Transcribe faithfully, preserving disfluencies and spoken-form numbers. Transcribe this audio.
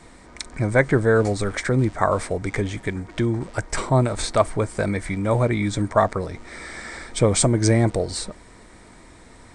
Now, vector variables are extremely powerful because you can do a ton of stuff with them if you know how to use them properly. So some examples.